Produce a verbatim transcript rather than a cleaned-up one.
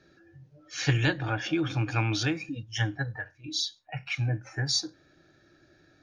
Tella-d ɣef yiwet n tlemẓit yeǧǧan taddart-is akken ad d-tas